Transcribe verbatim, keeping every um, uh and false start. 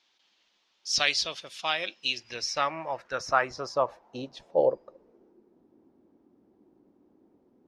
Size of a file is the sum of the sizes of each fork.